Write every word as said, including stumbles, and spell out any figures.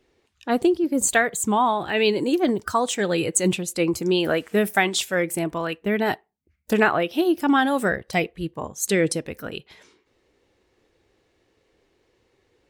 I think you can start small. I mean, and even culturally, it's interesting to me. Like the French, for example, like they're not, they're not like, hey, come on over type people, stereotypically.